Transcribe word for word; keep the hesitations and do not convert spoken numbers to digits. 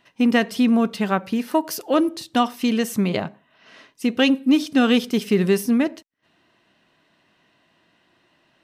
hinter Timo Therapiefuchs und noch vieles mehr. Sie bringt nicht nur richtig viel Wissen mit,